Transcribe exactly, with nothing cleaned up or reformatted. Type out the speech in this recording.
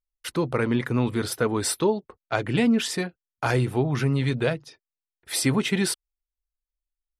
что промелькнул верстовой столб, оглянешься, а его уже не видать. Всего через